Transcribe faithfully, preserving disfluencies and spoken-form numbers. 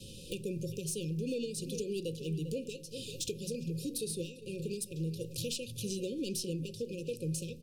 Et comme pour passer un bon moment, c'est toujours mieux d'être avec des bons potes, je te présente le crew de ce soir et on commence par notre très cher président, même s'il aime pas trop qu'on l'appelle comme ça.